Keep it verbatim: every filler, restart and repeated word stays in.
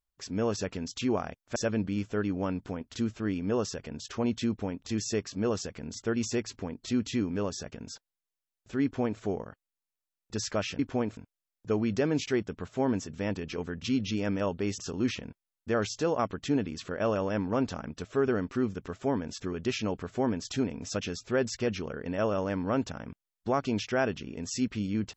milliseconds two I, seven B thirty-one point two three milliseconds twenty-two point two six milliseconds thirty-six point two two milliseconds. three point four. Discussion. Though we demonstrate the performance advantage over G G M L-based solution, there are still opportunities for L L M runtime to further improve the performance through additional performance tuning such as thread scheduler in L L M runtime, blocking strategy in C P U.